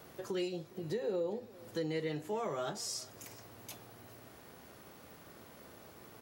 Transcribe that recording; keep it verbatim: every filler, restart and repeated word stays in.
do the knitting for us.